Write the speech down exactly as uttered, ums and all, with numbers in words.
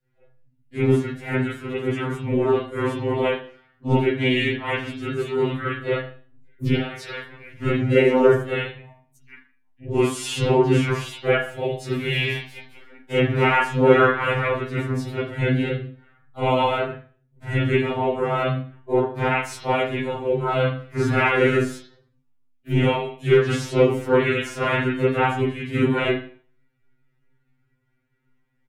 It was intended for the there's more, there's more like, look at me, I just did this really great thing. Yeah, exactly. The Naylor thing was so disrespectful to me, and that's where I have a difference of opinion on him being a home run or Pat spiking a home run, because that is, you know, you're just so friggin' excited that that's what you do, right?